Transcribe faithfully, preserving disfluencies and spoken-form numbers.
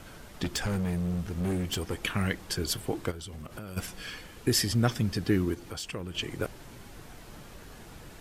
determine the moods or the characters of what goes on at Earth. This is nothing to do with astrology. That